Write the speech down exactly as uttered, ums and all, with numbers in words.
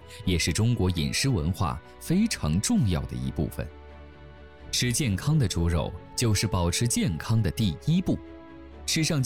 也是中国饮食文化非常重要的一部分。吃健康的猪肉就是保持健康的第一步。吃上